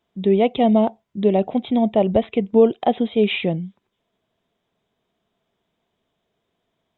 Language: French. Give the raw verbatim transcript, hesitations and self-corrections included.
de Yakama de la Continental Basketball Association.